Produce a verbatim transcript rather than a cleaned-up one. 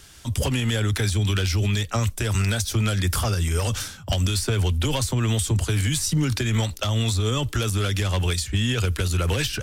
premier mai à l'occasion de la journée internationale des travailleurs. En Deux-Sèvres, deux rassemblements sont prévus simultanément à onze heures, place de la Gare à Bressuire et place de la Brèche